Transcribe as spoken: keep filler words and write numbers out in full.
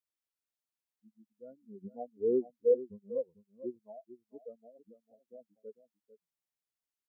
qui gagne de nombreux honneurs, notamment du canton du Paty.